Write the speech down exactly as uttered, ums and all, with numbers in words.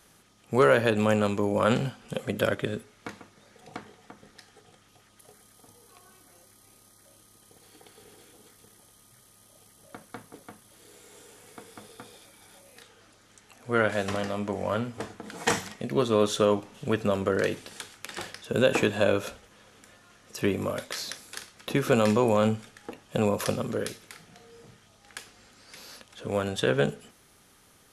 where I had my number one, let me darken it. Where I had my number one, it was also with number eight. So that should have three marks. Two for number one and one for number eight. So one and seven.